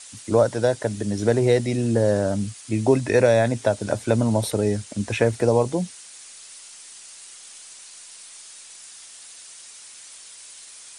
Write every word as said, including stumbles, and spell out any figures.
في الوقت ده كانت بالنسبة لي هي دي ال- الجولد ايرا يعني بتاعت الافلام المصرية. انت شايف كده برضو؟